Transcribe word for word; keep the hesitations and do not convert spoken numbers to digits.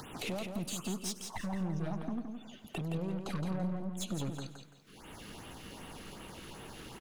kehrt mit stets kleinen Werken dem neuen Kameramann zurück.